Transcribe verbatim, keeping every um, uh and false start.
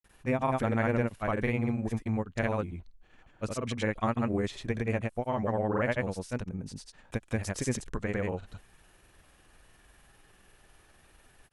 They often identified pain with immortality, a subject on which they had far more rational sentiments that had since prevailed.